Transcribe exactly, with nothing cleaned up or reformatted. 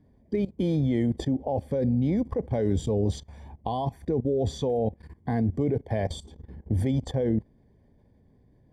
the E U to offer new proposals after Warsaw and Budapest vetoed